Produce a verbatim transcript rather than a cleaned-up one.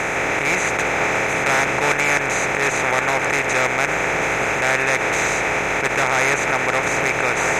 East Franconians is one of the German dialects with the highest number of speakers.